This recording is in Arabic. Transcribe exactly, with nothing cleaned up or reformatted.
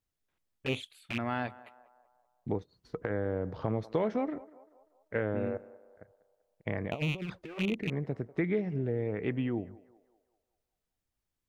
قشطة انا معاك. بص، آه ب خمستاشر، مم. آه يعني افضل اختيار ليك ان انت تتجه لاي بي يو.